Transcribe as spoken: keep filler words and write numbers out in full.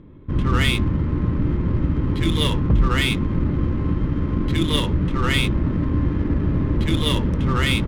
terrain. Too low, terrain. Too low, terrain. Too low, terrain.